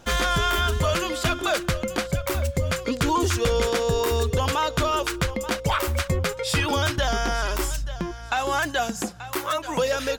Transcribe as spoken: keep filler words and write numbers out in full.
Tolum Shakbe, Dusho, Tomakov. She want dance, I want dance. Boy, I make